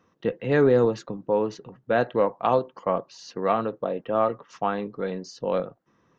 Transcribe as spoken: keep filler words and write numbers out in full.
The area was composed of bedrock outcrops surrounded by dark, fine-grained soil.